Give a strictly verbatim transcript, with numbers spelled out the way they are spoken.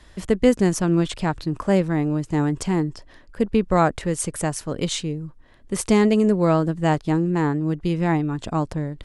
if the business on which Captain Clavering was now intent could be brought to a successful issue, the standing in the world of that young man would be very much altered.